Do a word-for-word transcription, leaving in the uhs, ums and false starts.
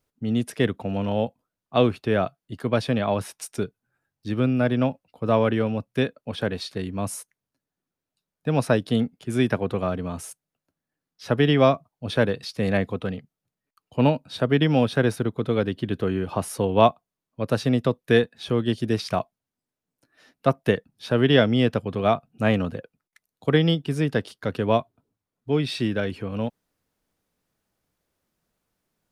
身につける小物を会う人や行く場所に合わせつつ、自分なりのこだわりを持っておしゃれしています。でも最近気づいたことがあります。喋りはおしゃれしていないことに。この喋りもおしゃれすることができるという発想は、私にとって衝撃でした。だって喋りは見えたことがないので。これに気づいたきっかけは、ボイシー代表の